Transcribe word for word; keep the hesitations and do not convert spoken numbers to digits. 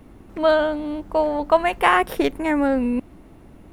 มึงกูก็ไม่กล้าคิดไงมึง